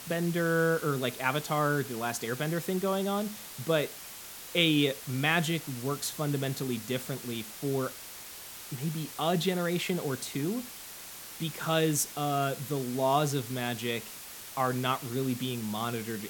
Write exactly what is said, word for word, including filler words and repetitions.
Bender or like Avatar, The Last Airbender thing going on, but a magic works fundamentally differently for maybe a generation or two because uh, the laws of magic are not really being monitored